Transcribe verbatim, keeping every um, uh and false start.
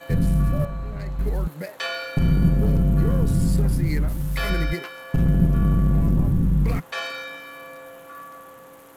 It's Monday Night Quarterback. Real sussy, and I'm coming to get it.